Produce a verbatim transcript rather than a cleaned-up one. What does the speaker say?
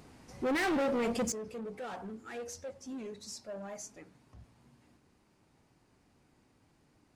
When I enrolled my kids in kindergarten, I expect you to spell wisely.